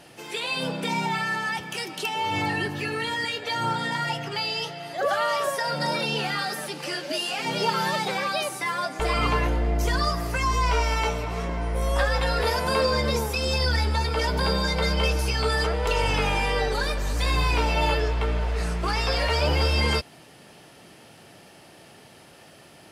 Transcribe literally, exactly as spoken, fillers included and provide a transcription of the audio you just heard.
Think that I could care if you really don't like me. Find somebody else, it could be anyone else out there. Don't fret, I don't ever wanna see you, and I never wanna meet you again. What's then when you're angry?